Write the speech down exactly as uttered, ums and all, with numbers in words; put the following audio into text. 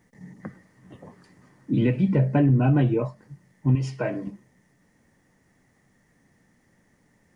Il habite à Palma, Majorque, en Espagne.